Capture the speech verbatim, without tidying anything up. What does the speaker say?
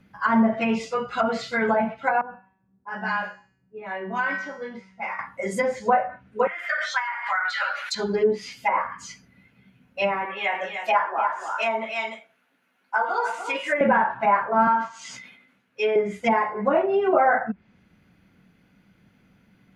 on the Facebook post for Life Pro about, you know, I want to lose fat. Is this what, what is the platform to, to lose fat? And, you know, the yeah, fat loss. loss. And, and a little secret about fat loss is that when you are